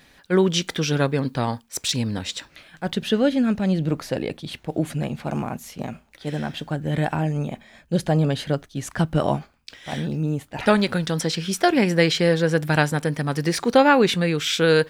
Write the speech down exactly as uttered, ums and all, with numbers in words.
ludzi, którzy robią to z przyjemnością. A czy przywozi nam Pani z Brukseli jakieś poufne informacje, kiedy na przykład realnie dostaniemy środki z K P O? Pani minister. To niekończąca się historia i zdaje się, że ze dwa razy na ten temat dyskutowałyśmy już